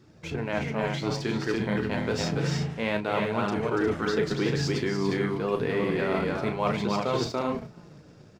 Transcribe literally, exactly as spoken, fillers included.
International, which is a student group here on campus, and um, we went to Peru for six weeks to build a uh, clean water system.